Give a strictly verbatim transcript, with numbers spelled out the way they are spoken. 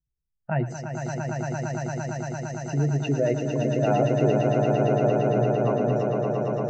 Ah, se, se, se, se, se você tiver que